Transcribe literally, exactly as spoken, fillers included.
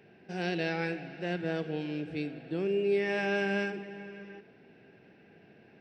لعذبهم في الدنيا